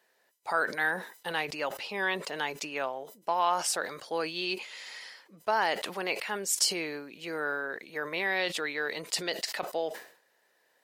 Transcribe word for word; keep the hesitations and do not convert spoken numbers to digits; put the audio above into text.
partner, an ideal parent, an ideal boss or employee. But when it comes to your your marriage or your intimate couple